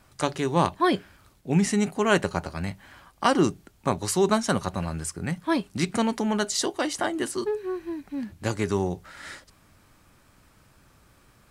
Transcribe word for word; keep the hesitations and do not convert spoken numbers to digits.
かけは、はい、お店に来られた方がね、ある、まあ、ご相談者の方なんですけどね、はい、実家の友達紹介したいんです、うんうんうんうん、だけど